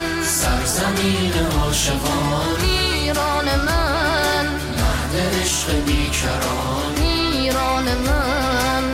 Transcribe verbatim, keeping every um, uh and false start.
سرزمین عاشقان ایران من، مهد عشق بیکران ایران من.